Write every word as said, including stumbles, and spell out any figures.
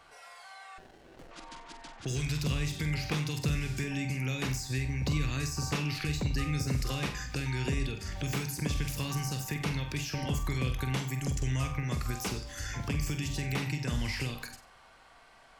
Runde drei, ich bin gespannt auf deine billigen Lines. Wegen dir heißt es, alle schlechten Dinge sind drei. Dein Gerede, du willst mich mit Phrasen zerficken, hab ich schon aufgehört, genau wie du Tomatenmarkwitze. Bring für dich den Genki-Dama-Schlag.